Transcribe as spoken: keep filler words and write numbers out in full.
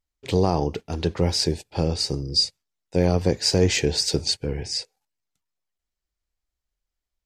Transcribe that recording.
Loud and aggressive persons, they are vexatious to the spirit.